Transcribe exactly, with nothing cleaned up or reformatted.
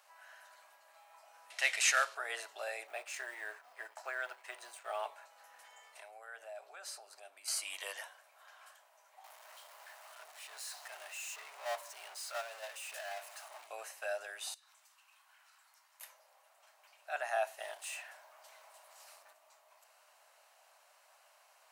Take a sharp razor blade, make sure you're, you're clear of the pigeon's rump, and where that whistle is going to be seated, I'm just going to shave off the inside of that shaft on both feathers, about a half inch.